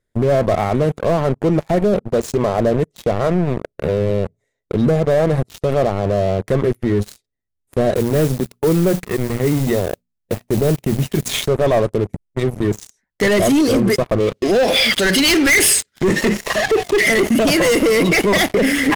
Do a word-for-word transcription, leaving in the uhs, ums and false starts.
لعبة اعلنت اه عن كل حاجة، بس ما اعلنتش عن آه اللعبة يعني هتشتغل على كام اف بي اس. فالناس بتقولك ان هي احتمال كبير تشتغل على ثلاثين اف بي اس. ثلاثين اف بي اس اوه ثلاثين اف بي اس